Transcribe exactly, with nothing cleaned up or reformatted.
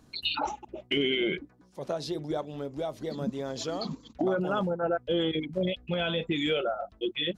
Faut changer bruit pour moi, bruit vraiment dérangeant. Ouais, là, moi, moi à l'intérieur, là, ok?